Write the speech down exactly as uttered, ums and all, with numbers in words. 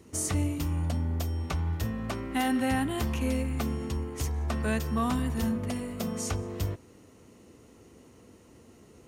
See, and then a kiss, but more than this.